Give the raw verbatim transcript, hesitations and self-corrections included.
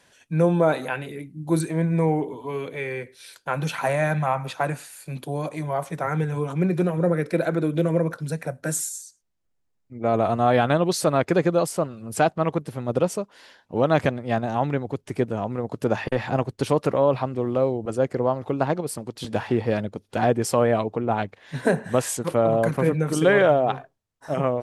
ان هم يعني جزء منه آه، ما عندوش حياه، مع مش عارف انطوائي وما عارف يتعامل، هو رغم ان الدنيا عمرها ما كانت كده ابدا، والدنيا عمرها ما كانت مذاكره بس. لا لا، انا يعني انا بص، انا كده كده اصلا من ساعه ما انا كنت في المدرسه، وانا كان يعني عمري ما كنت كده، عمري ما كنت دحيح. انا كنت شاطر اه الحمد لله، وبذاكر وبعمل كل حاجه، بس ما كنتش دحيح يعني، كنت عادي صايع وكل حاجه. بس ف... ففي فكرتني بنفسي برضه الكليه والله. اه